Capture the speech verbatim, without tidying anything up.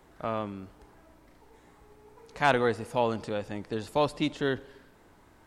um, categories they fall into, I think. There's a false teacher,